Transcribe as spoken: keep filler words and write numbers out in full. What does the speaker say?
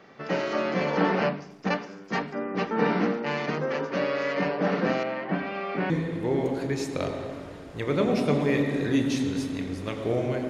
Во Христа. Не потому, что мы лично с Ним знакомы,